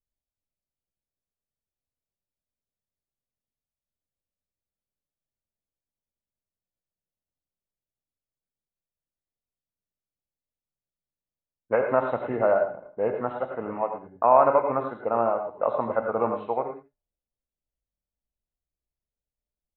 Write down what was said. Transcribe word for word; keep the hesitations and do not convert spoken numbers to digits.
لقيت نفسك فيها يعني، لقيت نفسك في المواد دي. اه انا برضه نفس الكلام، انا كنت اصلا بحب الرياضه من صغري.